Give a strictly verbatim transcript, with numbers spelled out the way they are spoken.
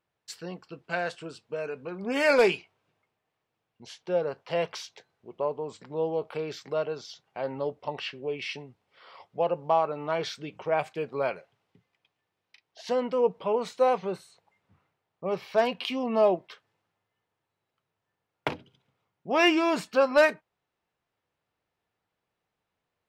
think the past was better, but really, instead of text with all those lowercase letters and no punctuation, what about a nicely crafted letter? Send to a post office, or a thank you note. We used to lick